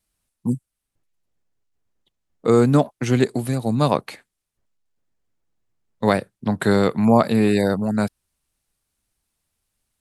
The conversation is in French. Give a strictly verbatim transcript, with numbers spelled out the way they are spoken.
Oui. Euh, non, je l'ai ouvert au Maroc. Ouais, donc euh, moi et euh, mon